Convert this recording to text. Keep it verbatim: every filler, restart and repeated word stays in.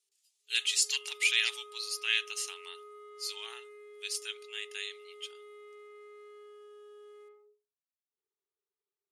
lecz istota przejawu pozostaje ta sama, zła, występna i tajemnicza.